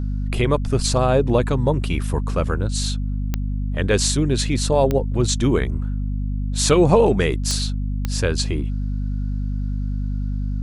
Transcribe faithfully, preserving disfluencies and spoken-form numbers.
came up the side like a monkey for cleverness, and as soon as he saw what was doing, "So ho, mates," says he.